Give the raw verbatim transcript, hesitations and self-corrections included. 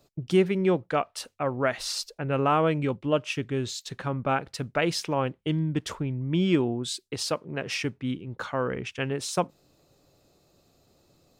giving your gut a rest and allowing your blood sugars to come back to baseline in between meals is something that should be encouraged. And it's something